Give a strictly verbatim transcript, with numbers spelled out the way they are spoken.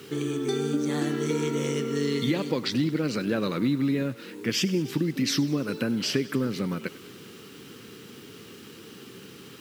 Hi ha pocs llibres enllà de la Bíblia que siguin fruit i suma de tants segles a matar.